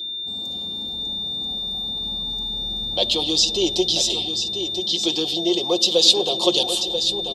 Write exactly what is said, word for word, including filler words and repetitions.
Ma curiosité est aiguisée. Qui peut deviner les motivations d'un Krogan fou?